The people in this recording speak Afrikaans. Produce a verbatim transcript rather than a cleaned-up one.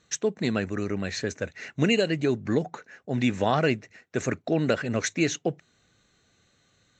Stop nie, my broer en my suster. Moenie dat dit jou blok om die waarheid te verkondig en nog steeds op